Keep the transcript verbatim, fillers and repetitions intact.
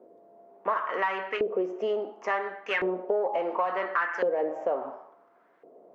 Mak Lai Peng Christine, Chan Tiang Po, and Gordon Arthur Ransom.